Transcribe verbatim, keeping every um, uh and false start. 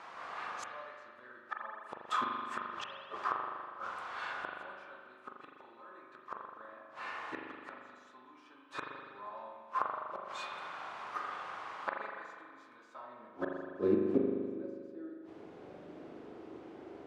Static's a very powerful tool for a programmer. Unfortunately, for people learning to program, it becomes a solution to the wrong problems. I gave my students an assignment recently.